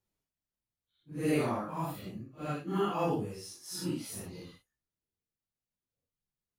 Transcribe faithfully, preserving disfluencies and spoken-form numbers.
They are often, but not always, sweet-scented.